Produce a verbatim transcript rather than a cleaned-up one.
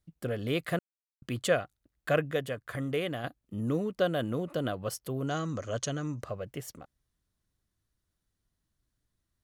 चित्रलेखनम् अपि च कर्गजखण्डेन नूतननूतनवस्तूनां रचनं भवति स्म